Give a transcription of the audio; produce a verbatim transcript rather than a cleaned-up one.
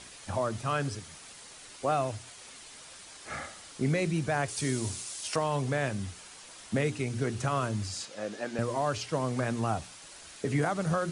hard times and, well, we may be back to strong men making good times, and, and there are strong men left. If you haven't heard